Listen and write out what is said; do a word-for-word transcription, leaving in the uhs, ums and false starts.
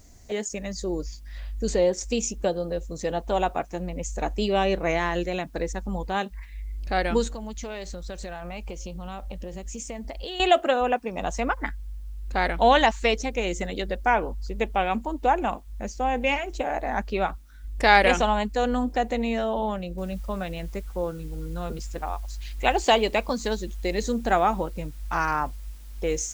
Ellas tienen sus, sus sedes físicas donde funciona toda la parte administrativa y real de la empresa como tal. Claro. Busco mucho eso, cerciorarme de que sí es una empresa existente y lo pruebo la primera semana. Claro. O la fecha que dicen ellos de pago. Si te pagan puntual, no. Esto es bien chévere, aquí va. Claro. En ese momento nunca he tenido ningún inconveniente con ninguno de mis trabajos. Claro, o sea, yo te aconsejo, si tú tienes un trabajo a, a, es